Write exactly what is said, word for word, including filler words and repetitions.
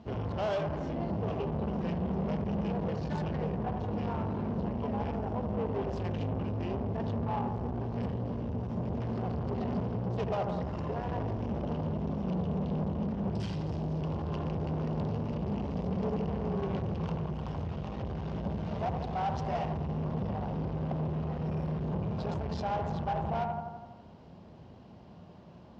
That's Bob's dad. Just like sides as my father.